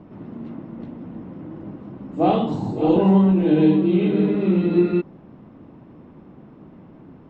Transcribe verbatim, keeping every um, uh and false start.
فاخرج